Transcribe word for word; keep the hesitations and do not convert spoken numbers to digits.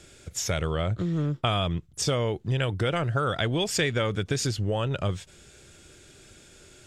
et cetera. Mm-hmm. Um, so, you know, good on her. I will say, though, that this is one of